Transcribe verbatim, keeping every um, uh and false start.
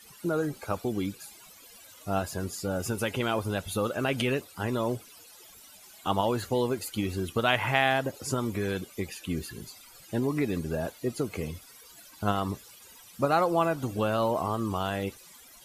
another couple weeks uh, since uh, since I came out with an episode, and I get it. I know I'm always full of excuses, but I had some good excuses, and we'll get into that. It's okay. Um, but I don't want to dwell on my